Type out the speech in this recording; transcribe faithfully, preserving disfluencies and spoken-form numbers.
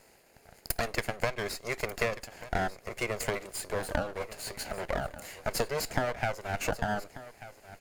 and different vendors, you can get um, impedance ratings that goes all the way up to six hundred ohm. And so this card has an actual ohm